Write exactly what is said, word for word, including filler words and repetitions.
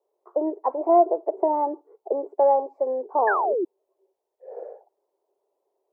In, have you heard of the term inspiration porn?